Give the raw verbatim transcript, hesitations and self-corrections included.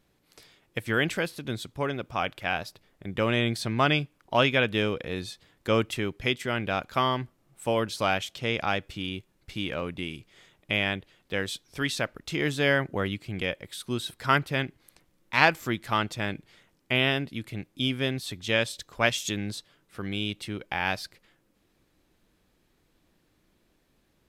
If you're interested in supporting the podcast and donating some money, all you got to do is go to patreon.com forward slash KIPPOD. And there's three separate tiers there where you can get exclusive content, ad-free content, and you can even suggest questions for me to ask